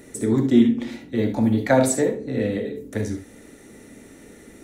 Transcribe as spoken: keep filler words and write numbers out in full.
Es útil eh, comunicarse, eh, pues,